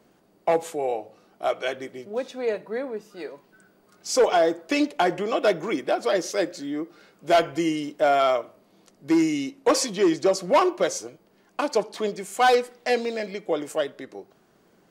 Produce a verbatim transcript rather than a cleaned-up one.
up for uh, the, the, which we agree with you. So I think I do not agree. That's why I said to you that the uh, the O C J is just one person out of twenty-five eminently qualified people.